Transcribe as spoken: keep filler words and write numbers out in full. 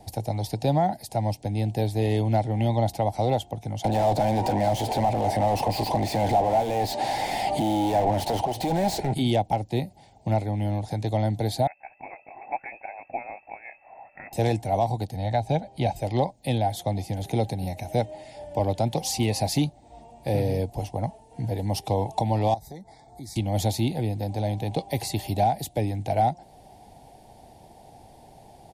tratando este tema. Estamos pendientes de una reunión con las trabajadoras porque nos han llegado también determinados temas relacionados con sus condiciones laborales y algunas otras cuestiones. Y aparte, una reunión urgente con la empresa, hacer el trabajo que tenía que hacer y hacerlo en las condiciones que lo tenía que hacer. Por lo tanto, si es así, eh, pues bueno, veremos co- cómo lo hace. Y si no es así, evidentemente el ayuntamiento exigirá, expedientará